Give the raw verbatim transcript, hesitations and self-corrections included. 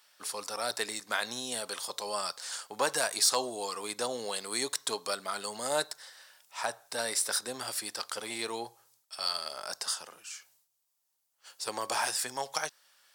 الفولدرات اللي معنية بالخطوات، وبدأ يصور ويدون ويكتب المعلومات حتى يستخدمها في تقريره التخرج. ثم بحث في موقع